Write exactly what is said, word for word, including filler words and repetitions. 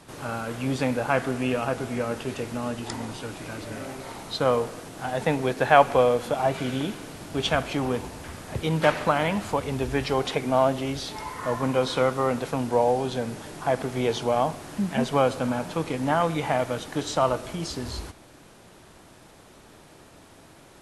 uh, using the Hyper-V or Hyper-V R two technologies in Windows Server two thousand eight. So uh, I think with the help of I P D, which helps you with in-depth planning for individual technologies, uh, Windows Server and different roles, and Hyper-V as well, mm-hmm. as well as the map toolkit. Now you have a good solid pieces